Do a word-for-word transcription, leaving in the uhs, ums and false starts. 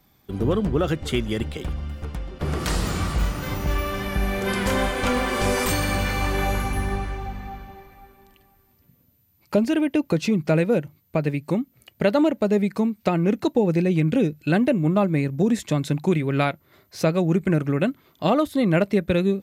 இருந்து வரும் உலகச் செய்தி அறிக்கை. கன்சர்வேட்டிவ் கட்சியின் தலைவர் பதவிக்கும் பிரதமர் பதவிக்கும் தான் நிற்கப் போவதில்லை என்று லண்டன் முன்னாள் மேயர் போரிஸ் ஜான்சன் கூறியுள்ளார். சக உறுப்பினர்களுடன் ஆலோசனை நடத்திய பிறகு